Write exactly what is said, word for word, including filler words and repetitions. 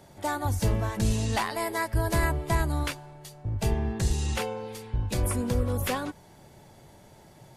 そばにいられなくなったのいつもの散歩